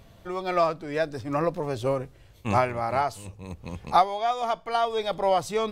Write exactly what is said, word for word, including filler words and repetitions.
En los estudiantes, sino en los profesores. Barbarazo. Abogados aplauden aprobación